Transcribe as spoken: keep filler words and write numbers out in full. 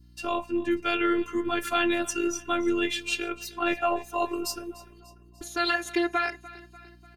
to often do better, improve my finances, my relationships, my health, all those things. So let's get back